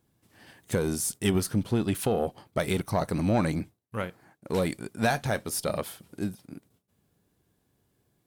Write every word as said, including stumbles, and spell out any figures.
because it was completely full by eight o'clock in the morning. Right. Like that type of stuff. It's,